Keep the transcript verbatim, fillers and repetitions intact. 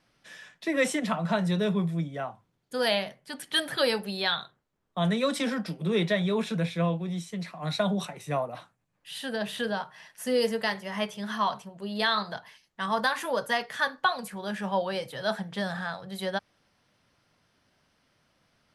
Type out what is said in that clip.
这个现场看绝对会不一样对，就真特别不一样。啊！那尤其是主队占优势的时候，估计现场山呼海啸的。是的，是的，所以就感觉还挺好，挺不一样的。然后当时我在看棒球的时候，我也觉得很震撼，我就觉得。